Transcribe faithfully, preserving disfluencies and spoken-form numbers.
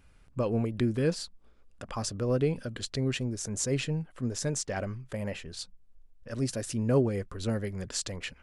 But when we do this, the possibility of distinguishing the sensation from the sense datum vanishes. At least I see no way of preserving the distinction.